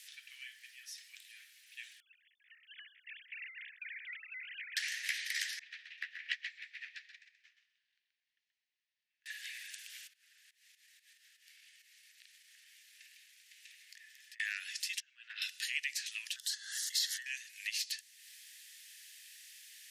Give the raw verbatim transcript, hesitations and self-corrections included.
которые у меня сегодня первые. Der Titel meiner Predigt lautet: Ich will nicht.